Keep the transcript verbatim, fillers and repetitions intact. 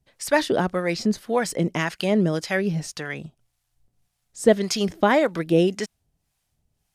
Special Operations Force in Afghan military history. seventeenth Fire Brigade